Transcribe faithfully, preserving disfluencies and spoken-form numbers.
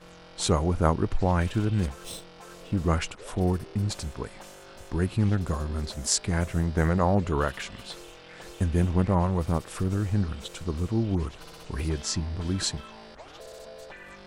So, without reply to the nymphs, he rushed forward instantly, breaking their garments and scattering them in all directions, and then went on without further hindrance to the little wood where he had seen Bellissima.